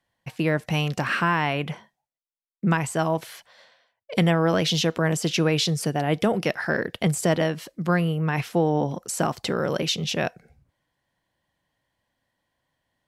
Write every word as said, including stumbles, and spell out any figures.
fear of pain to hide myself in a relationship or in a situation so that I don't get hurt instead of bringing my full self to a relationship.